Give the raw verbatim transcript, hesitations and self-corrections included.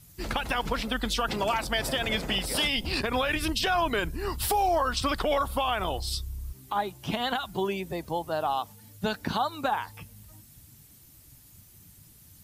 Cut down, pushing through construction. The last man standing is B C. And ladies and gentlemen, Forge to the quarterfinals. I cannot believe they pulled that off. The comeback.